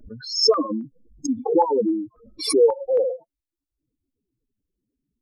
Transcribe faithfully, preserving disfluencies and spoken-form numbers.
some equality for all.